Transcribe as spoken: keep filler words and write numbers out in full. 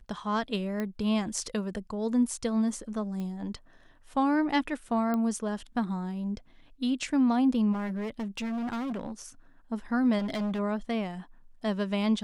The hot air danced over the golden stillness of the land. Farm after farm was left behind, each reminding Margaret of German idols, of Hermann and Dorothea, of Evangeline.